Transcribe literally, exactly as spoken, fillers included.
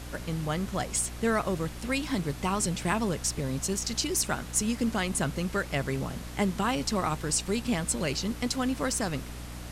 in one place. There are over three hundred thousand travel experiences to choose from, so you can find something for everyone. And Viator offers free cancellation and twenty-four seven